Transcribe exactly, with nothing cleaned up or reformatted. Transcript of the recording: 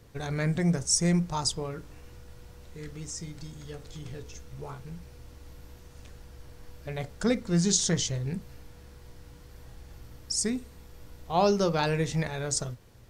but I'm entering the same password, A B C D E F G H one, and I click registration. See, all the validation errors are